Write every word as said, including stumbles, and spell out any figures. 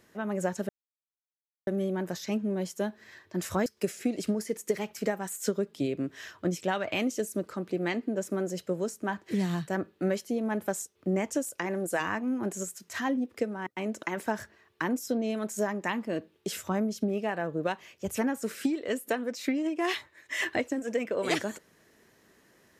Weil man gesagt hat, wenn mir jemand was schenken möchte, dann freue ich mich das Gefühl, ich muss jetzt direkt wieder was zurückgeben. Und ich glaube, ähnlich ist es mit Komplimenten, dass man sich bewusst macht, ja. da möchte jemand was Nettes einem sagen und es ist total lieb gemeint, einfach anzunehmen und zu sagen, danke, ich freue mich mega darüber. Jetzt, wenn das so viel ist, dann wird es schwieriger, weil ich dann so denke, oh mein ja. Gott,